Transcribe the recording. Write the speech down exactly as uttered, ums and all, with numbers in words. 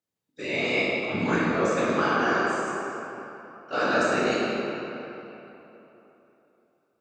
de como en dos semanas, toda la serie.